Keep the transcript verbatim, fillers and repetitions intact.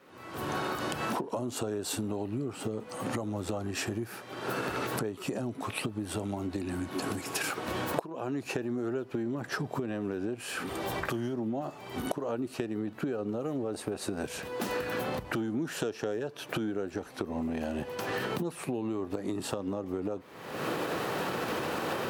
Kur'an sayesinde oluyorsa Ramazan-ı Şerif belki en kutlu bir zaman dilimi demektir. Kur'an-ı Kerim'i öyle duymak çok önemlidir. Duyurma, Kur'an-ı Kerim'i duyanların vazifesidir. Duymuşsa şayet duyuracaktır onu yani. Nasıl oluyor da insanlar böyle